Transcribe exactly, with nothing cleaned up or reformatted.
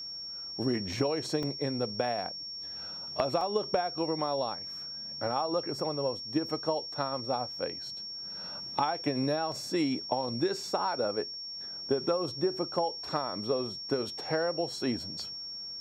rejoicing in the bad. As I look back over my life, and I look at some of the most difficult times I faced, I can now see on this side of it that those difficult times, those, those terrible seasons,